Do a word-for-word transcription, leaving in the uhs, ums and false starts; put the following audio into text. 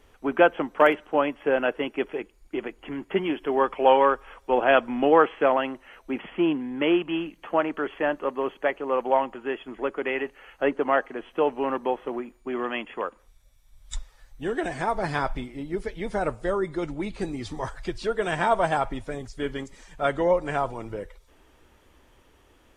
we've got some price points, and I think if it if it continues to work lower, we'll have more selling. We've seen maybe twenty percent of those speculative long positions liquidated. I think the market is still vulnerable, so we, we remain short. You're going to have a happy, you've you've had a very good week in these markets. You're going to have a happy Thanksgiving. Uh, go out and have one, Vic.